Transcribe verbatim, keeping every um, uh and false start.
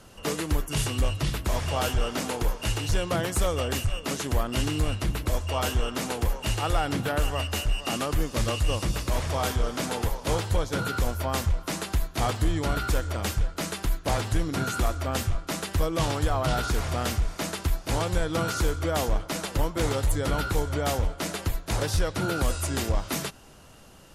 torí mo ti sùn lọ ọkọ̀ ayọ̀ ni mo wọ̀ iṣẹ́ bá yín sọ̀rọ̀ yìí mo sì wà nínú ẹ̀ ọkọ̀ ayọ̀ ni mo wọ̀ Allah ni driver Ànábì conductor ọkọ̀ ayọ̀ ni mo wọ̀ ó pọ̀ ṣe ti confam àbí you wan check am pàdé mi ní Zlatan kọ́lọ́hún yà wá ya ṣètàn wọ́n ní ẹ ló ń ṣe bí àwa wọ́n bèrè ọtí ẹ ló ń kó bí àwa ẹ ṣẹ́kù wọ́n ti wà.